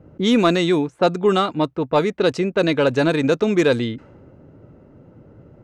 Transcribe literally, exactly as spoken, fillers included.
ಈ ಮನೆಯು ಸದ್ಗುಣ ಮತ್ತು ಪವಿತ್ರ ಚಿಂತನೆಗಳ ಜನರಿಂದ ತುಂಬಿರಲಿ.